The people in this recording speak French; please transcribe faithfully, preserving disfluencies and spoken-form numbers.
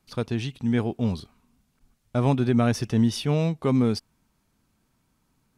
stratégique numéro onze. Avant de démarrer cette émission, comme